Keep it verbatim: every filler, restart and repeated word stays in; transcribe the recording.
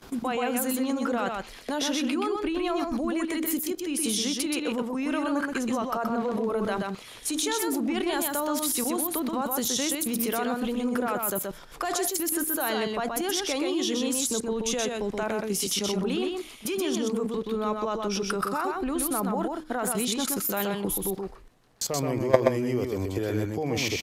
В боях за Ленинград наш регион принял более тридцати тысяч жителей, эвакуированных из блокадного города. Сейчас в губернии осталось всего сто двадцать шесть ветеранов-ленинградцев. В качестве социальной поддержки они ежемесячно получают полторы тысячи рублей, денежную выплату на оплату ЖКХ, плюс набор различных социальных услуг. Самое главное не в этой материальной помощи.